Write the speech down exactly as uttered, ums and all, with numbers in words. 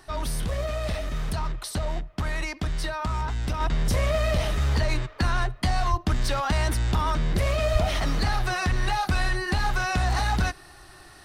So sweet, talk so pretty, but your heart got tea. Late night devil, put your hands on me and never, never, never ever.